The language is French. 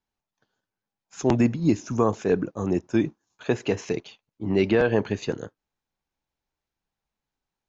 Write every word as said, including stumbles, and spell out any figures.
Son débit est souvent faible en été, presque à sec, il n'est guère impressionnant.